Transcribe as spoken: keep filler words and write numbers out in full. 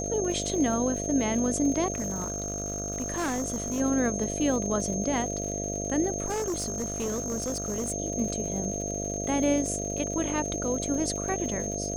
They wished to know if the man was in debt or not, because if the owner of the field was in debt, then the produce of the field was as good as eaten to him. That is, it would have to go to his creditors.